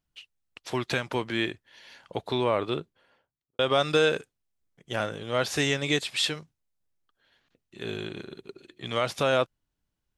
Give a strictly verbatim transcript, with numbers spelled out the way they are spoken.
Full tempo bir okul vardı. Ve ben de yani üniversiteyi yeni geçmişim. Ee, Üniversite hayatı